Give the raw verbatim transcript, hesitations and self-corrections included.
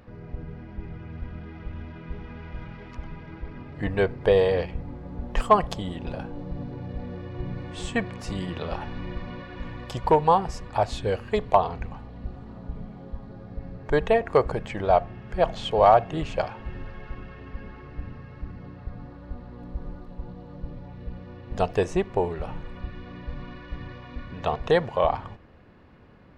Une paix tranquille, subtile, qui commence à se répandre. Peut-être que tu l'aperçois déjà. Dans tes épaules, dans tes bras,